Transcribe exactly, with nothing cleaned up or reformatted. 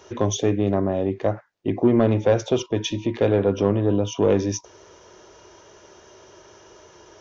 con sede in America, il cui manifesto specifica le ragioni della sua esistenza.